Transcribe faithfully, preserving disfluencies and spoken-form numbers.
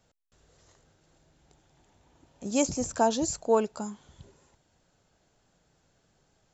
если скажи сколько